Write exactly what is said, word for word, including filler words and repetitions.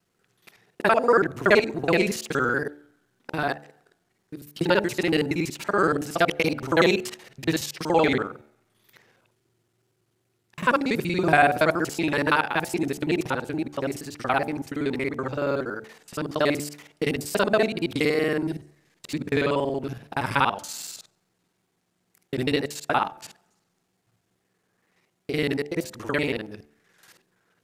Now, the word great waster, uh, if you can understand in these terms, it's like a great destroyer. How many of you have ever seen, and I've seen this many times, many places, driving through a neighborhood or someplace, and somebody began to build a house, and then it stopped. And it's grand.